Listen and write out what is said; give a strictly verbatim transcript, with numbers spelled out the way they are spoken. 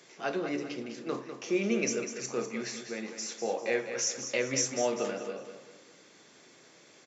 I don't really think caning. No, caning is a physical abuse when it's for every, every small little matter.